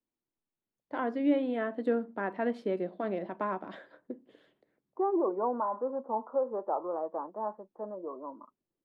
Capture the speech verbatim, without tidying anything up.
他儿子愿意啊，他就把他的鞋给换给他爸爸。这样有用吗？就是从科学角度来讲，这样是真的有用吗？